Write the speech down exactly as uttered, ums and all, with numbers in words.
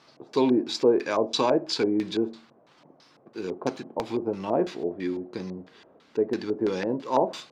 still stay outside, so you just uh, cut it off with a knife, or you can take it with your hand off.